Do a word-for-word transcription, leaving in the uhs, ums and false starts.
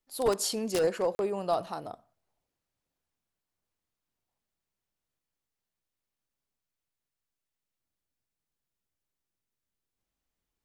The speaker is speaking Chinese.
做清洁的时候会用到它呢？